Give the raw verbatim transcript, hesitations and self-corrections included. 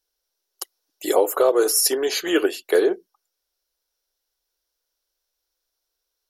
Die Aufgabe ist ziemlich schwierig, gell?